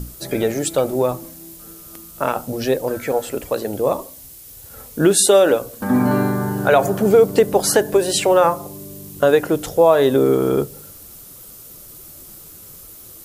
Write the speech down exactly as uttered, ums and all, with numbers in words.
parce qu'il y a juste un doigt à bouger, en l'occurrence le troisième doigt. Le sol, alors vous pouvez opter pour cette position-là, avec le trois et le,